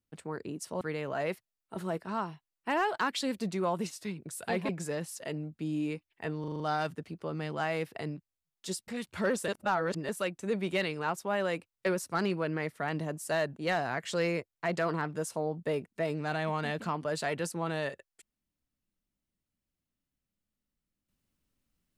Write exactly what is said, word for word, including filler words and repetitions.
much more easeful everyday life of like, ah, I don't actually have to do all these things. I can exist and be and love the people in my life and just good person. That richness, like to the beginning. That's why like it was funny when my friend had said, yeah, actually, I don't have this whole big thing that I want to accomplish. I just want to